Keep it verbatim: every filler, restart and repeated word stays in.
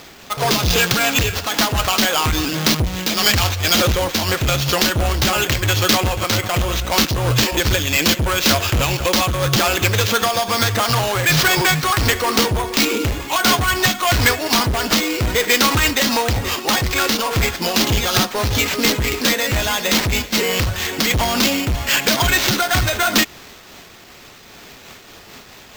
I call my shape red lips like a watermelon. You know me hot, you know the soul from me flesh to me bone. Girl, give me the sugar love and make I lose control. You're playing in the pressure, don't overload. Girl, give me the sugar love and make I know it. Me friend they cut me condo bucky. Other one they cut me woman panty. If they don't mind them move, white clothes no fit monkey. Girl, I come kiss me feet, me the hell I them fit me honey. The only sugar that they got me.